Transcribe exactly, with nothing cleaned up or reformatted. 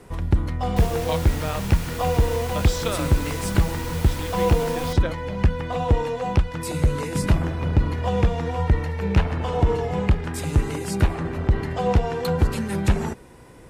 We're talking about a son sleeping with his stepmom.